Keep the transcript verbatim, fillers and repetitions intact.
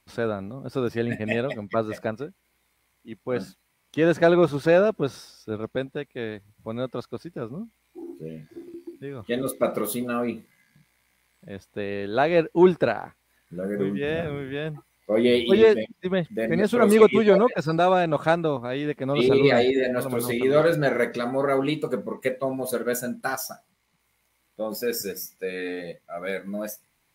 sucedan, ¿no? Eso decía el ingeniero, que en paz descanse. Y pues, ¿quieres que algo suceda? Pues de repente hay que poner otras cositas, ¿no? Sí. Digo. ¿Quién nos patrocina hoy? Este, Lager Ultra. Lager muy Ultra. bien, muy bien. Oye, Oye de, dime, de tenías un amigo tuyo, ¿no? Que se andaba enojando ahí de que no lo saludan. Sí, ahí de no, nuestros no, no, seguidores no. me reclamó Raulito que por qué tomo cerveza en taza. Entonces, este, a ver, no es